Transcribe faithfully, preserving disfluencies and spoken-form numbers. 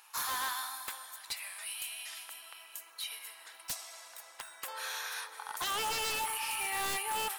I hear your